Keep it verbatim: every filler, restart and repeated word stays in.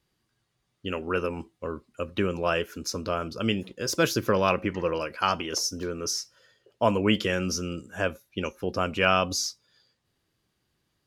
you know, rhythm or of doing life. And sometimes, I mean, especially for a lot of people that are like hobbyists and doing this on the weekends and have, you know, full-time jobs,